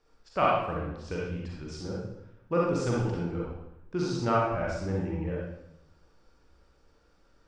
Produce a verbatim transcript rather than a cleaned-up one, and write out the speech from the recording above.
"Stop, friend," said he to the smith. "Let the simpleton go. This is not past mending yet."